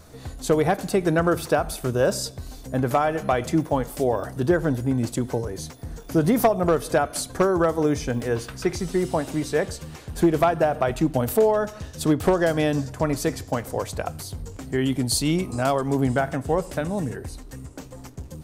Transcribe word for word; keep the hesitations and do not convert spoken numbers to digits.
So we have to take the number of steps for this and divide it by two point four, the difference between these two pulleys. So the default number of steps per revolution is sixty-three point three six, so we divide that by two point four, so we program in twenty-six point four steps. Here you can see now we're moving back and forth ten millimeters.